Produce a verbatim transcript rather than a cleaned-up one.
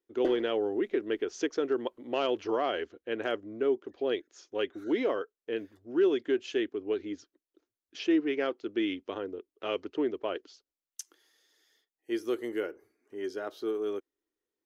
goalie now where we could make a six hundred mile drive and have no complaints. Like, we are in really good shape with what he's shaping out to be behind the uh, between the pipes. He's looking good. He is absolutely looking